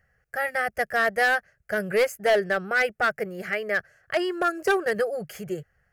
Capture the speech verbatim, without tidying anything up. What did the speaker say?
ꯀꯔꯅꯥꯇꯀꯥꯗ ꯀꯪꯒ꯭ꯔꯦꯁ ꯗꯜꯅ ꯃꯥꯏ ꯄꯥꯛꯀꯅꯤ ꯍꯥꯏꯅ ꯑꯩ ꯃꯥꯡꯖꯧꯅꯅ ꯎꯈꯤꯗꯦ꯫